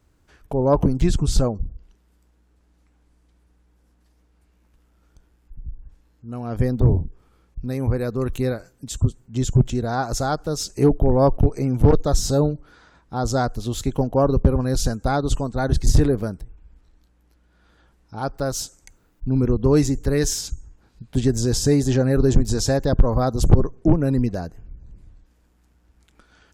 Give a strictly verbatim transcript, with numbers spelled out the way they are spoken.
coloco em discussão. Não havendo nenhum vereador queira discu discutir as atas, eu coloco em votação as atas. Os que concordam permaneçam sentados, os contrários que se levantem. Atas número dois e três, do dia dezesseis de janeiro de dois mil e dezessete, aprovadas por unanimidade.